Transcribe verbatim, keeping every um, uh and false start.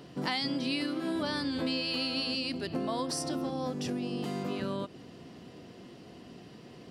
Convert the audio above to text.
and you and me, but most of all dream